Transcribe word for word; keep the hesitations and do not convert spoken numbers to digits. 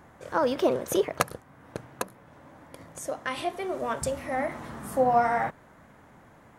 Oh, you can't even see her. So I have been wanting her for